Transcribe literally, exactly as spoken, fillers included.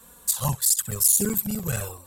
Toast will serve me well.